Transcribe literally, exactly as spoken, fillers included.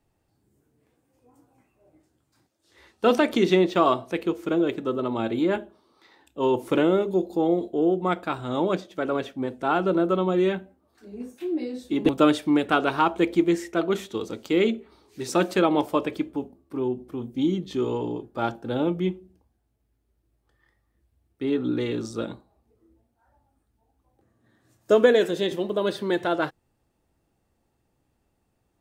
Então tá aqui, gente, ó. Tá aqui o frango aqui da Dona Maria. O frango com o macarrão. A gente vai dar uma experimentada, né, Dona Maria? Isso mesmo. E dar uma experimentada rápida aqui e ver se tá gostoso, ok? Deixa eu só tirar uma foto aqui pro, pro, pro vídeo, pra thumb. Beleza. Então, beleza, gente. Vamos dar uma experimentada